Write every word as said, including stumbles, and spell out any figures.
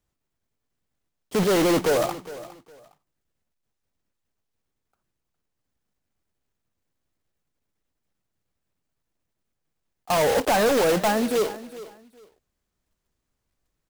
就这一个就够了。哦，我感觉我一般就